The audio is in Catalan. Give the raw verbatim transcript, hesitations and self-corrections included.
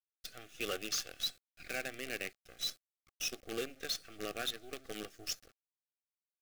enfiladisses, rarament erectes, suculentes amb la base dura com la fusta.